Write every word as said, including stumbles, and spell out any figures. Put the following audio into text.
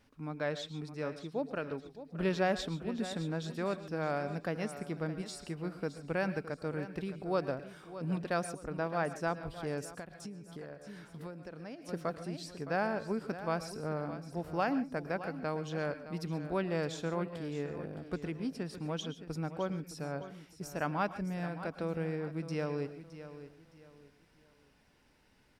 помогаешь ему сделать его продукт. В ближайшем будущем нас ждет, наконец-таки, бомбический выход бренда, который три года умудрялся продавать запахи с картинки в интернете, фактически, да, выход вас в офлайн, тогда, когда уже, видимо, более широкий потребитель сможет познакомиться и с ароматами, которые вы делаете,